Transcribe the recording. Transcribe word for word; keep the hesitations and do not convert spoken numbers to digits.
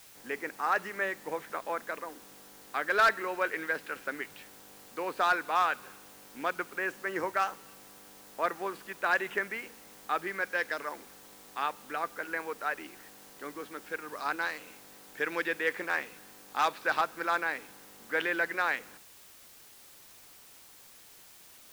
लेकिन आज ही मैं एक घोषणा और कर रहा हूं, अगला ग्लोबल इन्वेस्टर समिट दो साल बाद मध्य प्रदेश में ही होगा और वो उसकी तारीखें भी अभी मैं तय कर रहा हूं। आप ब्लॉक कर लें वो तारीख, क्योंकि उसमें फिर आना है, फिर मुझे देखना है, आपसे हाथ मिलाना है, गले लगना है।